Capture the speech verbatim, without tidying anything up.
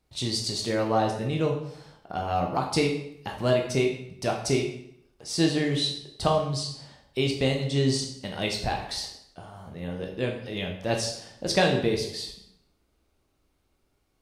which is to sterilize the needle, uh, rock tape, athletic tape, duct tape, scissors, Tums, Ace bandages, and ice packs. Uh, you know, they're, you know that's that's kind of the basics.